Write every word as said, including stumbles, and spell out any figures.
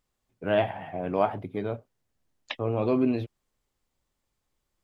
رايح لوحدي كده. هو الموضوع بالنسبة